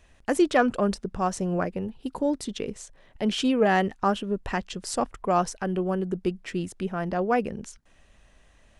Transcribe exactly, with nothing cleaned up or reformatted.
As he jumped onto the passing wagon, he called to Jess, and she ran out of a patch of soft grass under one of the big trees behind our wagons.